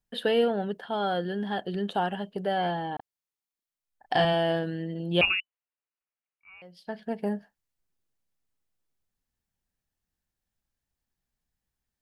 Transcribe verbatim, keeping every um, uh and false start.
شوية، ومامتها لونها لون شعرها كده. أم... يعني مش فاكرة كده.